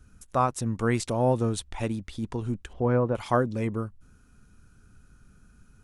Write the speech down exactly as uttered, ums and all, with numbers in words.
Thoughts embraced all those petty people who toiled at hard labor.